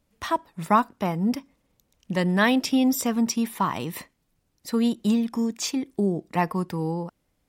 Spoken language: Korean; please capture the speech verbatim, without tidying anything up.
pop rock band The nineteen seventy-five, 소위 천구백칠십오라고도